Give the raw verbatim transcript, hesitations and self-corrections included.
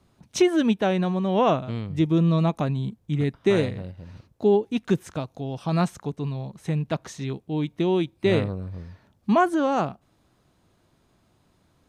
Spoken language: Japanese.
地図みたいなものは自分の中に入れて、うんはいはいはい、こういくつかこう話すことの選択肢を置いておいて、まずは